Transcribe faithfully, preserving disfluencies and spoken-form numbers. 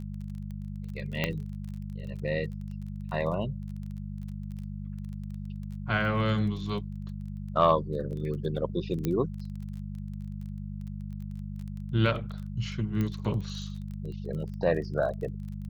يا جماد يا نبات حيوان. حيوان بالظبط. اه يعني بنربيه في البيوت. لا مش في البيوت خالص. مش مفترس بقى كده.